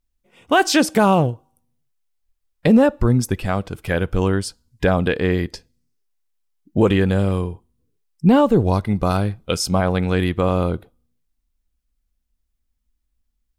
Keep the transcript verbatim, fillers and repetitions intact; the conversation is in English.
Let's just go. And that brings the count of caterpillars down to eight. What do you know? Now they're walking by a smiling ladybug.